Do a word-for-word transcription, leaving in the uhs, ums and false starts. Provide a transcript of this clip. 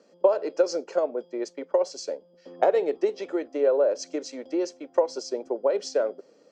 but it doesn't come with D S P processing. Adding a DigiGrid D L S gives you D S P processing for wave sound